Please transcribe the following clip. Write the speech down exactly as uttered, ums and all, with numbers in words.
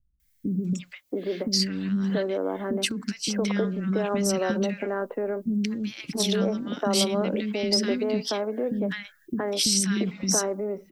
gibi gibi söylüyorlar. söylüyorlar. Hani çok da ciddi, çok da ciddi almıyorlar. Mesela, mesela atıyorum bir ev kiralama şeyinde bile bir ev sahibi diyor ki hani iş sahibi misin?